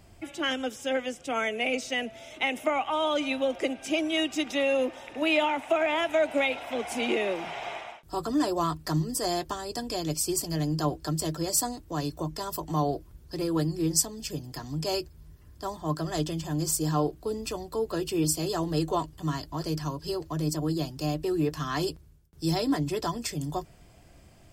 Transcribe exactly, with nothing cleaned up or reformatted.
Time of service to our nation, and for all you will continue to do, we are forever grateful to you. 賀錦麗話感謝拜登嘅歷史性嘅領導，感謝佢一生為國家服務，佢哋永遠心存感激。當賀錦麗進場嘅時候，觀眾高舉住寫有美國同埋我哋投票，我哋就會贏嘅標語牌，而喺民主黨全國